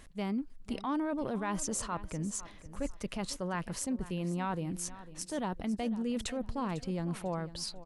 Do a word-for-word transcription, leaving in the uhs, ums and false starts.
Then, the Honorable Erastus Hopkins, quick to catch the lack of sympathy in the audience, stood up and begged leave to reply to young Forbes.